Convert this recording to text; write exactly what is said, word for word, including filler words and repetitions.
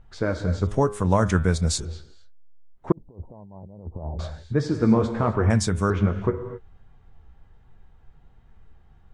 Access and support for larger businesses. QuickBooks Online Enterprise. This is the most comprehensive version of QuickBooks.